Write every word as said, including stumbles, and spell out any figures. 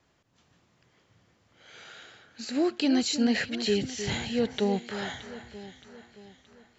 звуки ночных птиц ютуб